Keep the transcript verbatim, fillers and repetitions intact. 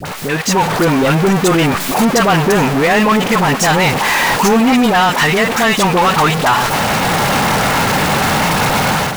멸치볶음, 연금조림, 흰자반 등 외할머니께 반찬에 구운 햄이나 달걀 프라이 정도가 더 있다.